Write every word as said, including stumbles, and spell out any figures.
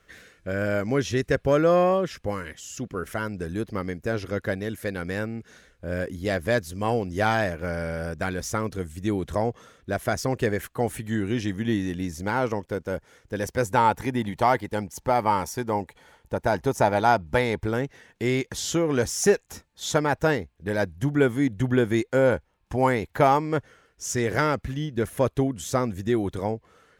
Euh, moi, j'étais pas là. Je suis pas un super fan de lutte, mais en même temps, je reconnais le phénomène. Euh, il y avait du monde hier euh, dans le centre Vidéotron. La façon qu'il avait configuré, j'ai vu les, les images. Donc, tu as l'espèce d'entrée des lutteurs qui était un petit peu avancée. Donc, total, tout, ça avait l'air bien plein. Et sur le site, ce matin, de la W W E point com, c'est rempli de photos du centre Vidéotron.